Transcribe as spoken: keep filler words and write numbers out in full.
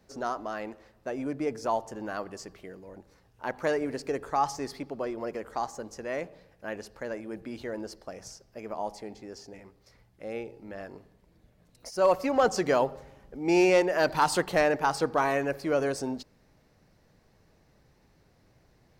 it's not mine, that you would be exalted and I would disappear, Lord. I pray that you would just get across to these people, but you want to get across them today, and I just pray that you would be here in this place. I give it all to you in Jesus' name. Amen. So a few months ago, me and uh, Pastor Ken and Pastor Brian and a few others and